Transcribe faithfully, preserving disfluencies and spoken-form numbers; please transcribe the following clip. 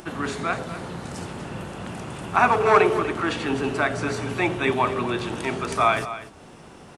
Respect. I have a warning for the Christians in Texas who think they want religion emphasized.